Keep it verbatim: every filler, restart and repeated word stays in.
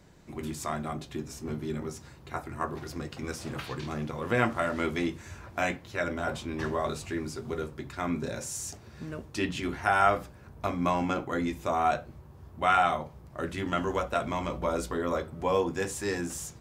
when you signed on to do this movie, and it was Catherine Hardwicke was making this, you know, forty million dollar vampire movie. I can't imagine in your wildest dreams it would have become this. Nope. Did you have a moment where you thought, wow, or do you remember what that moment was where you're like, whoa, this is